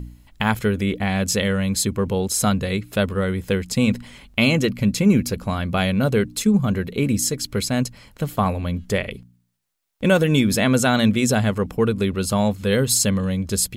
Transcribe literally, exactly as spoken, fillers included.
After the ads airing Super Bowl Sunday, February thirteenth, and it continued to climb by another two hundred eighty-six percent the following day. In other news, Amazon and Visa have reportedly resolved their simmering dispute.